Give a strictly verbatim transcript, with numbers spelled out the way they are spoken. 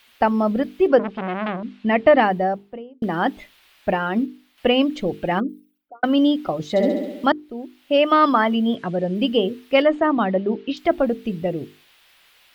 ತಮ್ಮ ವೃತ್ತಿ ಬದುಕಿನಲ್ಲಿ ನಟರಾದ ಪ್ರೇಮ್ನಾಥ್, ಪ್ರಾಣ್, ಪ್ರೇಮ್ ಚೋಪ್ರಾ, ಕಾಮಿನಿ ಕೌಶಲ್ ಮತ್ತು ಹೇಮಾ ಮಾಲಿನಿ ಅವರೊಂದಿಗೆ ಕೆಲಸ ಮಾಡಲು ಇಷ್ಟಪಡುತ್ತಿದ್ದರು.